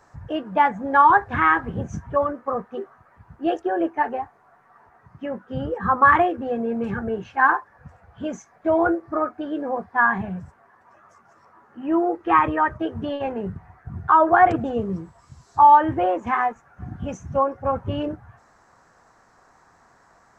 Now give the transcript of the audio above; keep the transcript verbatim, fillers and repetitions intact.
It does not have histone protein. ये क्यों लिखा गया? क्योंकि हमारे डीएनए में हमेशा हिस्टोन प्रोटीन होता है। Eukaryotic DNA, our DNA always has histone protein